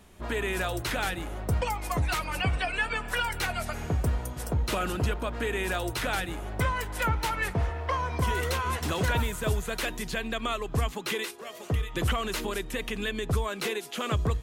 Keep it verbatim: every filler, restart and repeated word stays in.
Pereira o Cari. Panondia pa Pereira o Cari. Gaukaniza uza kati janda malo, bro, forget it. The crown is for the taking, let me go and get it. Tryna block